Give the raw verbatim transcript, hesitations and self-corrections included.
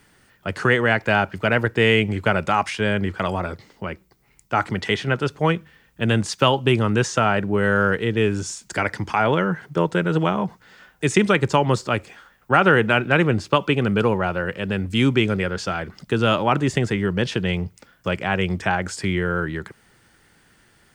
like create React app. You've got everything. You've got adoption. You've got a lot of like documentation at this point. And then Svelte being on this side where it is, it's got a compiler built in as well. It seems like it's almost like, rather, not, not even Svelte being in the middle, rather, and then Vue being on the other side. Because uh, a lot of these things that you're mentioning, like adding tags to your, your